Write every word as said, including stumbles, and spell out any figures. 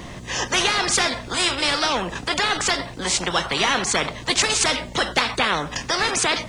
The yam said, leave me alone. The dog said, listen to what the yam said. The tree said, put that down. The limb said,